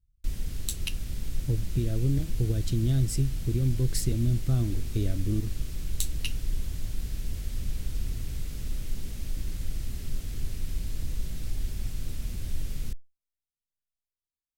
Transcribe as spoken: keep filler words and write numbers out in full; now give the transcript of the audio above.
Obupiira buna obwa kinyaatsi buri omu bokisi emwe mpango eya bururu.